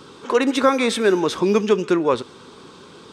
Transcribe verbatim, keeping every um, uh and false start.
꺼림직한 게 있으면 뭐 헌금 좀 들고 와서